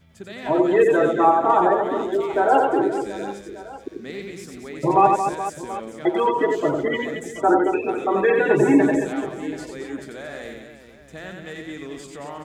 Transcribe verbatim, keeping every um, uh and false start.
और ये दर्शाता है कि इस तरह से बच्चों के प्रति संवेदनहीन है